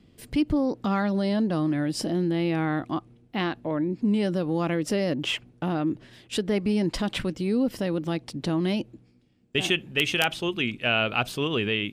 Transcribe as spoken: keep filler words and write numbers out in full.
If people are landowners and they are at or near the water's edge, um, should they be in touch with you if they would like to donate? They should. They should absolutely, uh, absolutely. They